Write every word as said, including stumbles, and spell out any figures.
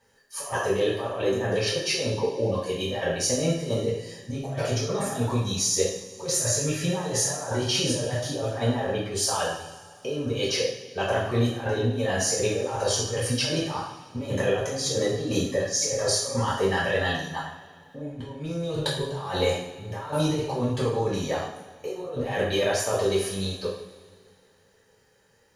Forte delle parole di Andrei Shevchenko, uno che di derby se ne intende, di qualche giorno fa in cui disse: questa semifinale sarà decisa da chi avrà i nervi più saldi. E invece la tranquillità del Milan si è rivelata superficialità, mentre la tensione dell'Inter si è trasformata in adrenalina. Un dominio totale, Davide contro Golia. Euroderby era stato definito.